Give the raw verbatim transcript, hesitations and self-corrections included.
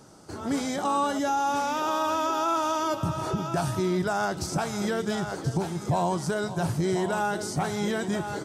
می آید دخیلک سیدی بون فاضل دخیلک سیدی